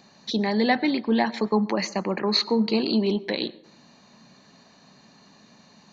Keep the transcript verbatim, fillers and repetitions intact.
La música original de la película fue compuesta por Rose Kunkel y Bill Payne.